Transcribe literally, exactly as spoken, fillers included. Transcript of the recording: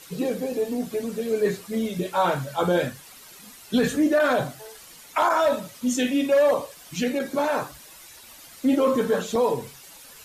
Dieu veut de nous que nous ayons l'esprit d'Anne. Amen. L'esprit d'Anne. Anne, il s'est dit non, je n'ai pas une autre personne.